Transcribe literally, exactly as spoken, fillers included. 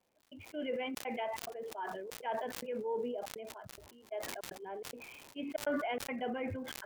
to revenge the death of his father. वो चाहता था कि वो भी अपने फादर की डेथ का बदला ले. He serves as a double to